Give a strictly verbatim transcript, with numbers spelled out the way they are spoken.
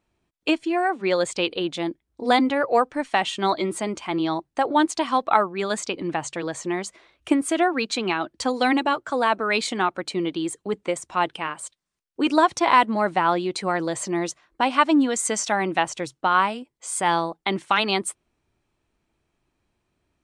If you're a real estate agent, lender, or professional in Centennial that wants to help our real estate investor listeners, consider reaching out to learn about collaboration opportunities with this podcast. We'd love to add more value to our listeners by having you assist our investors buy, sell, and finance